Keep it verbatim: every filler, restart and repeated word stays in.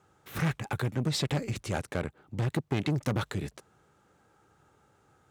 پھرٹھ! اگر نہٕ بہٕ سیٹھاہ احتیاط کرٕ بہٕ ہیکہٕ پینٹنگ تباہ کٔرتھ۔